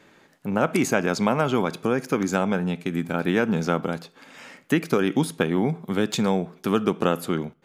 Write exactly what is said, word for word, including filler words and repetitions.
Napísať a zmanažovať projektový zámer niekedy dá riadne zabrať. Tí, ktorí uspejú, väčšinou tvrdo pracujú.